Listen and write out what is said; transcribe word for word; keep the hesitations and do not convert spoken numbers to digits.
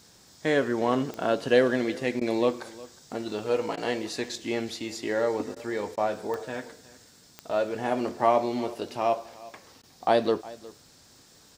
Hey everyone, uh, today we're going to be taking a look under the hood of my ninety-six G M C Sierra with a three oh five Vortec. Uh, I've been having a problem with the top idler